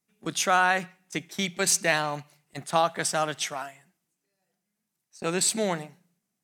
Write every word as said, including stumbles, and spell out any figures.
would try to keep us down and talk us out of trying. So this morning,